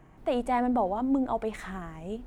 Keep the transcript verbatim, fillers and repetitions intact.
แต่อีแจมันบอกว่ามึงเอาไปขาย